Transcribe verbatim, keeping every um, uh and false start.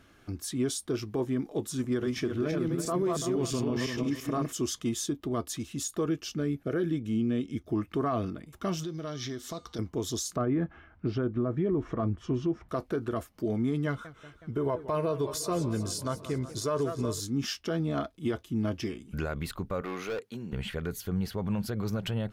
Jest też bowiem odzwierciedleniem całej złożoności francuskiej sytuacji historycznej, religijnej i kulturalnej. W każdym razie faktem pozostaje, że dla wielu Francuzów katedra w płomieniach była paradoksalnym znakiem zarówno zniszczenia, jak i nadziei. Dla biskupa Rouget innym świadectwem niesłabnącego znaczenia